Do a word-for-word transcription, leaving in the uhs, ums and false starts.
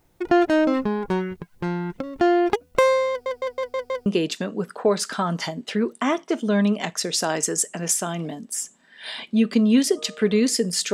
Engagement with course content through active learning exercises and assignments. You can use it to produce instructions